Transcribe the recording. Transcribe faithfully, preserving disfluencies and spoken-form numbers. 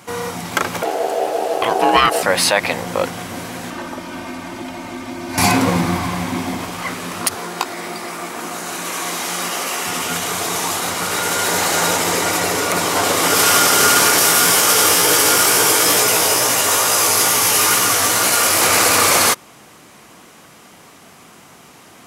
I thought that for a second, but...